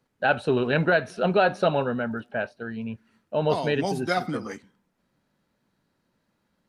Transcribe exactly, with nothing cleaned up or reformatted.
Absolutely. I'm glad. I'm glad someone remembers Pastorini. Almost oh, made it. Most to the definitely.